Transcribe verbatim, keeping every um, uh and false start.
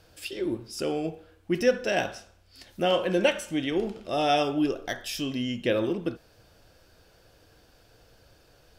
Phew, so we did that. Now in the next video, uh, we'll actually get a little bit